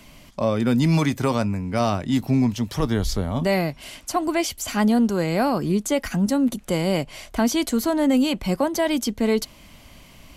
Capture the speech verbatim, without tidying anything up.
어, 이런 인물이 들어갔는가 이 궁금증 풀어드렸어요. 네, 천구백십사 년도에요. 일제강점기 때 당시 조선은행이 백 원짜리 지폐를